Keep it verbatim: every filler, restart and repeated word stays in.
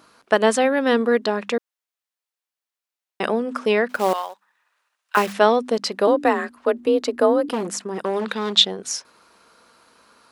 But as I remembered Doctor my own clear call, I felt that to go back would be to go against my own conscience.